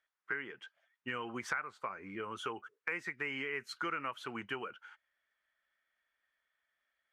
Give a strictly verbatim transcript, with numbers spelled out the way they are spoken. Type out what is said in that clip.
period. You know, we satisfy, you know, so basically it's good enough, so we do it.